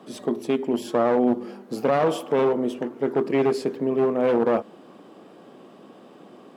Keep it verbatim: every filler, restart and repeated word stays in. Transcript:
ciklusa u zdravstvu. Evo, mi smo preko trideset milijuna eura